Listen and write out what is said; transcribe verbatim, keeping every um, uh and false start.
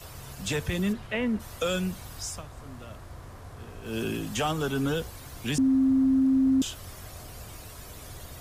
cephenin en ön safında e, canlarını risk